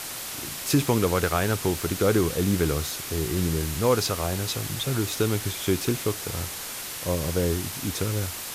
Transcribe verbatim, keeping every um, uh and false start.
tidspunkter, hvor det regner på, for det gør det jo alligevel også øh, indimellem. Når det så regner, så, så er det et sted, man kan søge tilflugt og, og, og være i, i tørvejr.